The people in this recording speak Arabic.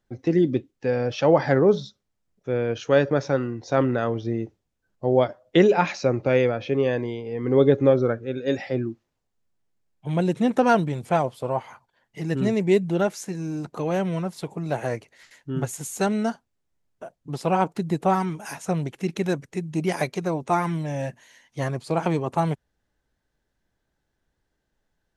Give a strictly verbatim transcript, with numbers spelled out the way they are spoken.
قلت لي بتشوح الرز في شوية مثلا سمنة أو زيت. هو إيه الأحسن طيب؟ عشان يعني من وجهة نظرك إيه إيه الحلو؟ هما الاتنين طبعا بينفعوا بصراحة. مم. الاتنين بيدوا نفس القوام ونفس كل حاجة. مم. بس السمنة بصراحة بتدي طعم أحسن بكتير كده، بتدي ريحة كده وطعم، آه، يعني بصراحة بيبقى طعم